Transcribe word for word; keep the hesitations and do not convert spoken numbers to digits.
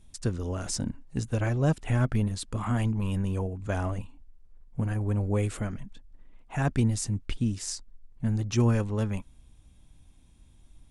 of the lesson is that I left happiness behind me in the old valley when I went away from it. Happiness and peace and the joy of living.